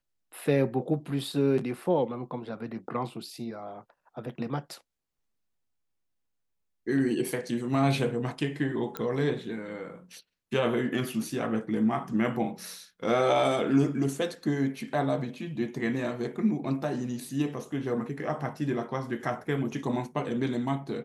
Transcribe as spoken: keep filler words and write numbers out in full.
faire beaucoup plus euh, d'efforts, même comme j'avais de grands soucis euh, avec les maths. Oui, oui, effectivement, j'ai remarqué qu'au collège, euh, j'avais eu un souci avec les maths, mais bon, euh, le, le fait que tu as l'habitude de traîner avec nous, on t'a initié parce que j'ai remarqué qu'à partir de la classe de quatrième, tu commences par aimer les maths.